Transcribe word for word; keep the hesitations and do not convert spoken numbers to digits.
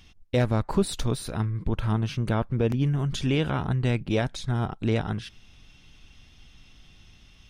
Er war Kustos am Botanischen Garten Berlin und Lehrer an der Gärtner-Lehranstalt.